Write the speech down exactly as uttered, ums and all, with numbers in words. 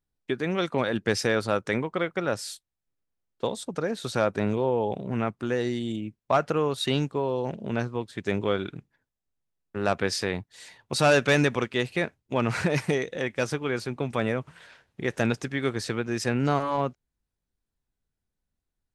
Yo tengo el, co- el P C, o sea, tengo creo que las dos o tres, o sea, tengo una Play cuatro, cinco, una Xbox y tengo el, la P C. O sea, depende, porque es que, bueno, el caso curioso de un compañero, que están los típicos que siempre te dicen, no,